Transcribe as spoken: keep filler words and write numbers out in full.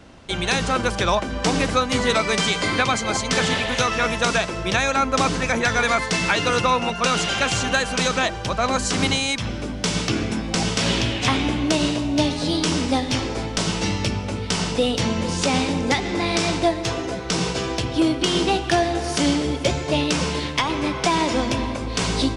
みなよちゃんですけど、今月のにじゅうろくにち板橋の新河岸陸上競技場でみなよランド祭りが開かれます。アイドルドームもこれをしっかり取材する予定。お楽しみに。雨の日の電車の窓、指でこすってあなたを一